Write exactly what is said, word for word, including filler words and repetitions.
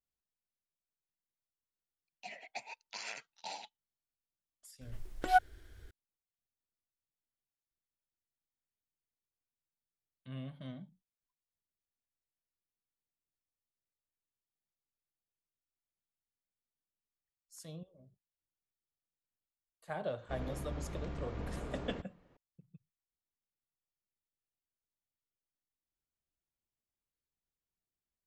Sim. Uhum. Sim. Cara, rainhas da música eletrônica.